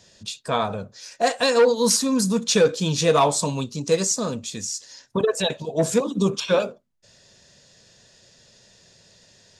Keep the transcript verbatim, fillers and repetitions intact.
de cara. É, é, os filmes do Chuck, em geral, são muito interessantes. Por exemplo, o filme do Chuck.